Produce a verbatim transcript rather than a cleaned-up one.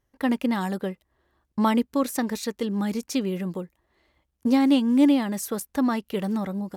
കണക്കിന് ആളുകൾ മണിപ്പൂർ സംഘർഷത്തിൽ മരിച്ചുവീഴുമ്പോൾ ഞാൻ എങ്ങനെയാണ് സ്വസ്ഥമായി കിടന്നുറങ്ങുക?